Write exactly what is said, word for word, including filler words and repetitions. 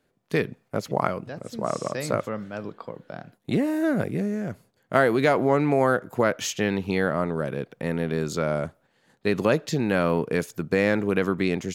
Dude, that's wild. That's, that's wild. That's insane for a metalcore band. Yeah, yeah, yeah. All right, we got one more question here on Reddit, and it is, uh, they'd like to know if the band would ever be interested